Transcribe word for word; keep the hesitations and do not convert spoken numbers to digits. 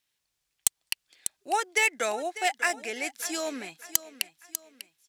Wode ɖɔ woƒe agelétiwo me.